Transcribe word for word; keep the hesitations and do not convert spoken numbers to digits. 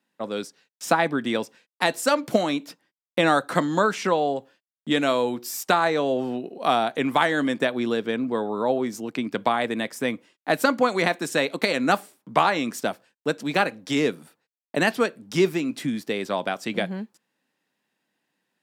all those cyber deals. At some point in our commercial, you know, style uh, environment that we live in, where we're always looking to buy the next thing, at some point we have to say, okay, enough buying stuff. Let's we got to give, and that's what Giving Tuesday is all about. So you got. Mm-hmm.